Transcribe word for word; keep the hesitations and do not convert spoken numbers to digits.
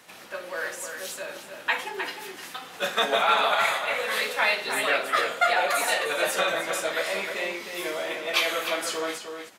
the worst for so I can't believe it. Wow. I literally try and just like, yeah, we did. That's something, but anything, you know, any, any other fun stories? stories?